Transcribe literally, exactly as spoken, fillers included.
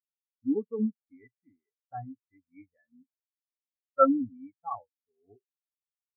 族中学士三十余人，僧尼道俗，